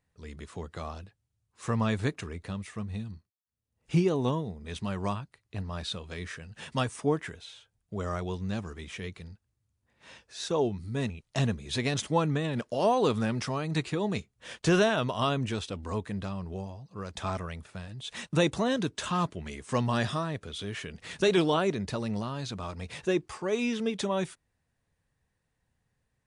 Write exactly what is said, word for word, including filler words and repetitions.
before God, for my victory comes from him. He alone is my rock and my salvation, my fortress, where I will never be shaken. So many enemies against one man, all of them trying to kill me. To them, I'm just a broken-down wall or a tottering fence. They plan to topple me from my high position. They delight in telling lies about me. They praise me to my